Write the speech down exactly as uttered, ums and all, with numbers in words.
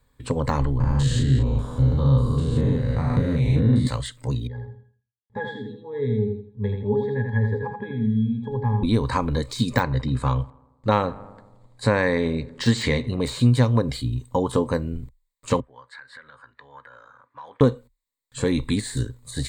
中国大陆是和美上是不一样。但是因为美国现在开始，他们对于中国大陆也有他们的忌惮的地方。那在之前，因为新疆问题，欧洲跟中国产生了很多的矛盾，所以彼此之间